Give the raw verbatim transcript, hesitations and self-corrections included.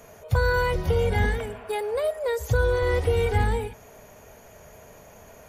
பார்க்கிறாய் என்ன சொல்கிறாய்